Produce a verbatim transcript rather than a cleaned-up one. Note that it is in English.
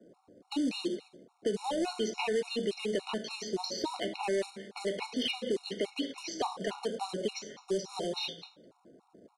Indeed, the violent disparity between the parties was so apparent that the petition to effectively stop gun violence was launched.